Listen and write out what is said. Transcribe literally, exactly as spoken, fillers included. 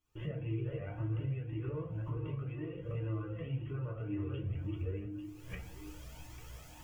Zeak egitea antibiotiko, kortikoide edo antiinflamatorioekin.